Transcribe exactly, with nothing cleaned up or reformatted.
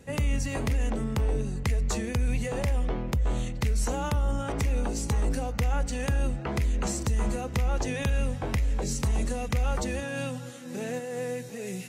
Crazy when I look at you, yeah. 'Cause all I do is think about you, is think about you, is think about you, baby.